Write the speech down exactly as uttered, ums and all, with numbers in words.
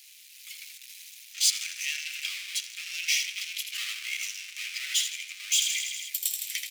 The southern end of the Powellton Village includes property owned by Drexel University.